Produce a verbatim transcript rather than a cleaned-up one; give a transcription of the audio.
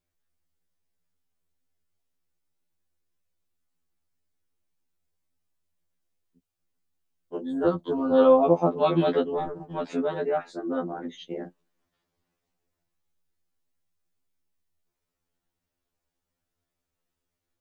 بالظبط، ما انا لو هروح اتغرمض اتغرمض في بلدي احسن بقى، معلش يعني.